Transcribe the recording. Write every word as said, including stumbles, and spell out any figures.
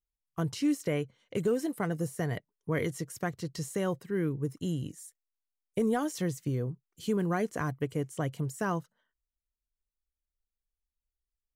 On Tuesday, it goes in front of the Senate, where it's expected to sail through with ease. In Yasser's view, human rights advocates like himself